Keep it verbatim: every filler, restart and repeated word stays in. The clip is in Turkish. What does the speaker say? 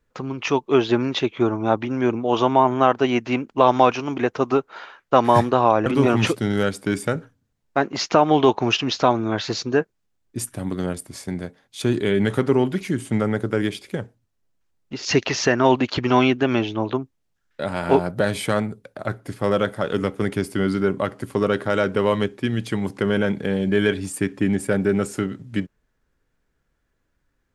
Tımın çok özlemini çekiyorum ya. Bilmiyorum, o zamanlarda yediğim lahmacunun bile tadı damağımda hali. Nerede Bilmiyorum. Çok, okumuştun üniversiteyi sen? ben İstanbul'da okumuştum, İstanbul Üniversitesi'nde. İstanbul Üniversitesi'nde. Şey e, ne kadar oldu ki üstünden ne kadar geçti ki? sekiz sene oldu. iki bin on yedide mezun oldum. O Aa, ben şu an aktif olarak lafını kestim, özür dilerim. Aktif olarak hala devam ettiğim için muhtemelen e, neler hissettiğini, sende nasıl bir